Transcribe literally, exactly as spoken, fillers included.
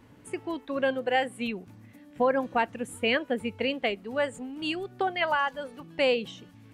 piscicultura no Brasil. Foram quatrocentas e trinta e duas mil toneladas do peixe,